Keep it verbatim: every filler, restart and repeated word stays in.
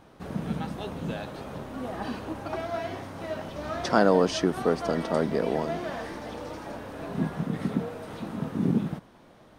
I must look at that. Yeah. China will shoot first on target one.